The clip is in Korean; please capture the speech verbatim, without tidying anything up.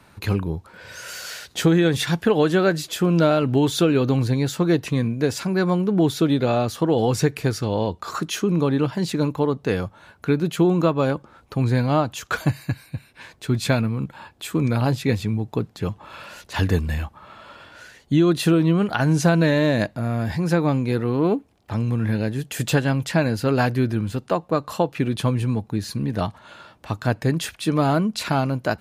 결국. 조희연 씨, 하필 어제같이 추운 날 못쏠 여동생이 소개팅 했는데 상대방도 못쏠이라 서로 어색해서 그 추운 거리를 한 시간 걸었대요. 그래도 좋은가 봐요. 동생아 축하해. 좋지 않으면 추운 날 한 시간씩 못 걷죠. 잘 됐네요. 이오칠오님은 안산에 어, 행사관계로 방문을 해가지고 주차장 차 안에서 라디오 들으면서 떡과 커피로 점심 먹고 있습니다. 바깥엔 춥지만 차 안은 따뜻해요.